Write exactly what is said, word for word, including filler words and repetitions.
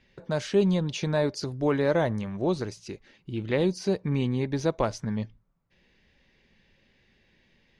Отношения начинаются в более раннем возрасте и являются менее безопасными.